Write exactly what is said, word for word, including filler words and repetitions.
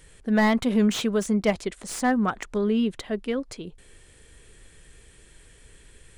The man to whom she was indebted for so much believed her guilty.